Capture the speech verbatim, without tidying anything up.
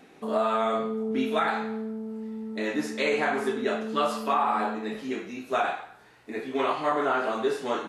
uh, B flat. And this A happens to be a plus five in the key of D flat. And if you want to harmonize on this one,